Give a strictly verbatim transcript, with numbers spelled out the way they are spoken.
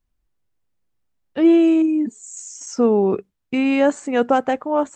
Isso! E assim, eu tô até com o